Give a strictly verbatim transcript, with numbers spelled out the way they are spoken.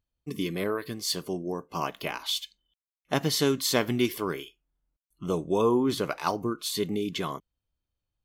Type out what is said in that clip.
to the American Civil War Podcast, Episode seventy-three, The Woes of Albert Sidney Johnston.